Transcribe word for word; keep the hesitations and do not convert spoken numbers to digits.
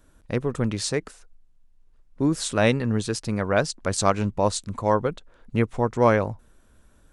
April twenty-sixth. Booth slain in resisting arrest by Sergeant Boston Corbett near Port Royal.